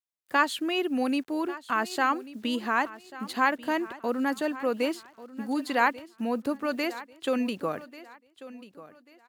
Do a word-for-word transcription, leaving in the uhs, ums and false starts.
Kashmir, Manipur, Assam, Bihar, Jharkhand, Arunachal Pradesh, Gujarat, Madhya Pradesh, Chandigarh.